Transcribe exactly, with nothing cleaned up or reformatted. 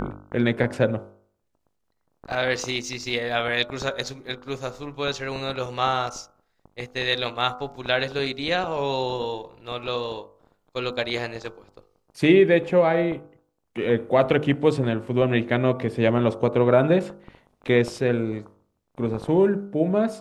el Necaxa no. A ver, sí, sí, sí. A ver, el Cruz, A- es un- el Cruz Azul puede ser uno de los más, este, de los más populares, ¿lo dirías o no lo colocarías en ese puesto? Sí, de hecho hay eh, cuatro equipos en el fútbol mexicano que se llaman los cuatro grandes, que es el Cruz Azul, Pumas,